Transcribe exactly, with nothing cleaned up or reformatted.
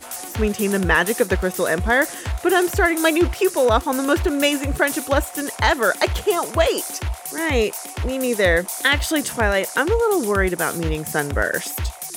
to maintain the magic of the Crystal Empire, but I'm starting my new pupil off on the most amazing friendship lesson ever. I can't wait. Right, me neither. Actually, Twilight, I'm a little worried about meeting Sunburst.